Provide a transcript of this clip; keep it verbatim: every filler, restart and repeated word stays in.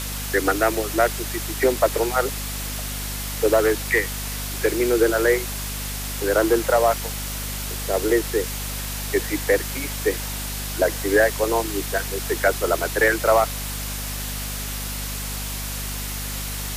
demandamos la sustitución patronal, toda vez que en términos de la Ley Federal del Trabajo establece que si persiste la actividad económica, en este caso la materia del trabajo,